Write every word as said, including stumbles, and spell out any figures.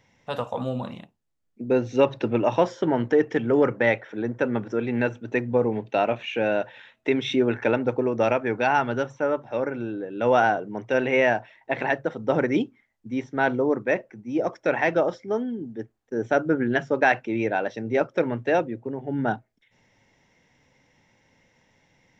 فتق عموما يعني. بالظبط، بالاخص منطقه اللور باك، في اللي انت لما بتقولي الناس بتكبر وما بتعرفش آه، تمشي والكلام ده كله وضهرها بيوجعها، ما ده بسبب حوار ال- اللي هو المنطقه اللي هي اخر حته في الظهر دي. دي اسمها اللور باك، دي اكتر حاجه اصلا بتسبب للناس وجع كبير، علشان دي اكتر منطقه بيكونوا هم